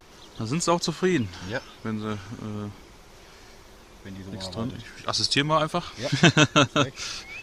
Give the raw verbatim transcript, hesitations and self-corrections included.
Da sind sie auch zufrieden. Ja. Wenn sie äh, wenn die so nichts drin. Ich assistiere mal einfach. Ja.